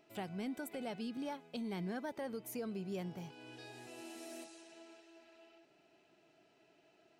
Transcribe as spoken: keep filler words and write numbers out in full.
Fragmentos de la Biblia en la Nueva Traducción Viviente.